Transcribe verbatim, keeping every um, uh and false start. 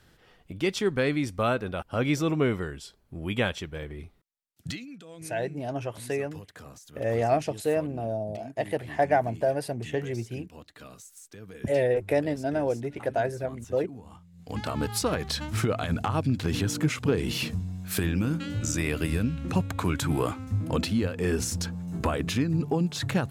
Get your baby's butt into Huggies Little Movers. We got you, baby. ساعدني انا شخصيا آه، يعني انا شخصيا آه، اخر حاجه عملتها مثلا بشات جي بي تي آه، كان ان انا والدتي كانت عايزه تعمل دايت. Und damit Zeit für ein abendliches Gespräch. Filme, Serien, Popkultur. Und hier ist bei Gin und Kerzen